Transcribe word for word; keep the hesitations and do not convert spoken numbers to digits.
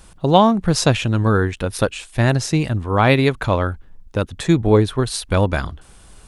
A long procession emerged of such fantasy and variety of color that the two boys were spellbound.